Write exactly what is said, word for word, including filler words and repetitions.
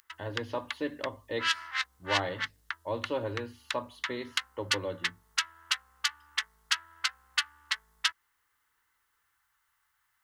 as a subset of X, Y also has a subspace topology.